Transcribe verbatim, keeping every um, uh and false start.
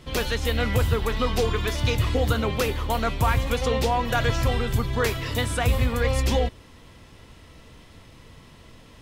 Position and with her with no road of escape, holding the weight on her backs for so long that her shoulders would break. Inside we were exploding.